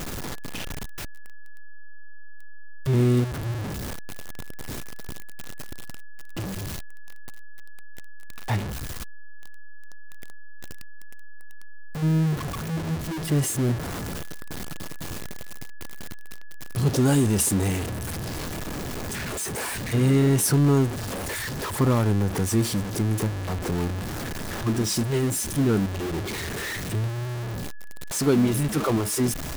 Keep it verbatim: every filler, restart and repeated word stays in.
はい。ですね。ほんとないですね。えー、そんなところあるんだったらぜひ行ってみたいなと思う。ほんと自然好きなんで、すごい水とかも水